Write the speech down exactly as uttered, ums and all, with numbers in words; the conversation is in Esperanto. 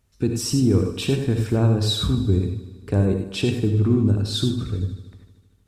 Specio ĉefe flava sube kaj ĉefe bruna supre.